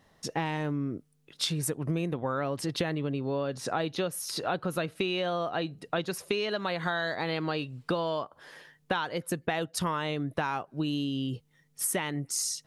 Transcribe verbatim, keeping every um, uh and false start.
Um, geez, it would mean the world. It genuinely would. I just, because I feel, I, I just feel in my heart and in my gut that it's about time that we sent